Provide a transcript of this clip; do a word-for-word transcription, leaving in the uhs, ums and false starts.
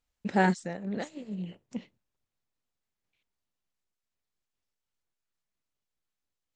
person.